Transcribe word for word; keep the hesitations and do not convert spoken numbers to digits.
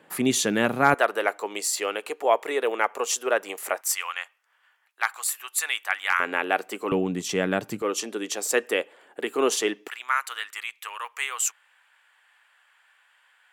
finisce nel radar della Commissione, che può aprire una procedura di infrazione. La Costituzione italiana, all'articolo undici e all'articolo centodiciassette, riconosce il primato del diritto europeo su